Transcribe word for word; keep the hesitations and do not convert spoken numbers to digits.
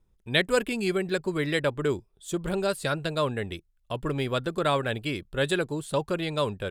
Networking ఈవెంట్లకు వెళ్ళేటప్పుడు శుభ్రంగా, శాంతంగా ఉండండి, అప్పుడు మీ వద్దకు రావడానికి ప్రజలకు సౌకర్యంగా ఉంటారు.